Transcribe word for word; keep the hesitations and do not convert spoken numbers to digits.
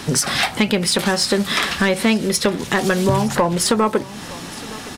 Thank you, Mister Preston. I thank Mister Edmund Wong for Mister Robert